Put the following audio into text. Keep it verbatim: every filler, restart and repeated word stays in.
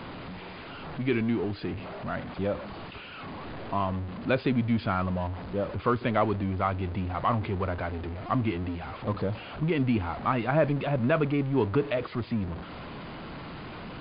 we get a new O C, right? Yep. Um, let's say we do sign Lamar. Yep. The first thing I would do is I'll get D-Hop. I don't care what I got to do. I'm getting D-Hop. Okay. I'm getting D-Hop. I, I haven't I have never gave you a good X receiver.